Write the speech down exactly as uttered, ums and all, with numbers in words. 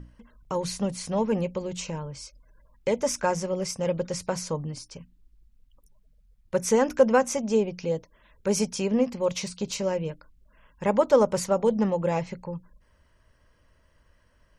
а уснуть снова не получалось. Это сказывалось на работоспособности. Пациентка двадцать девять лет, позитивный творческий человек. Работала по свободному графику.